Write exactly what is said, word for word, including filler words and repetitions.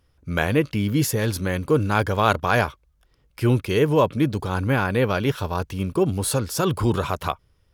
میں نے T V sales man کو ناگوار پایا کیونکہ وہ اپنی دکان میں آنے والی خواتین کو مسلسل گھور رہا تھا۔